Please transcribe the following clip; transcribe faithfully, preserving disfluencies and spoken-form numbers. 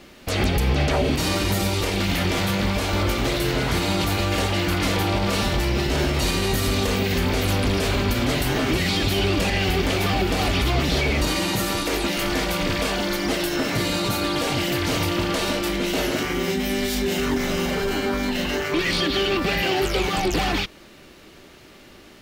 Listen to the band with the robot.